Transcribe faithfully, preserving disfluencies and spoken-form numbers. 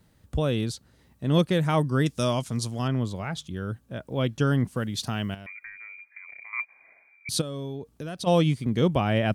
plays. And look at how great the offensive line was last year, like during Freddie's time at. So that's all you can go by at